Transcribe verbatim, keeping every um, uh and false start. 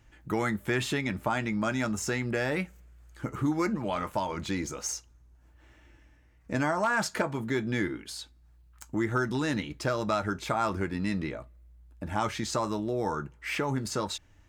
Going fishing and finding money on the same day? Who wouldn't want to follow Jesus? In our last cup of good news, we heard Linny tell about her childhood in India and how she saw the Lord show himself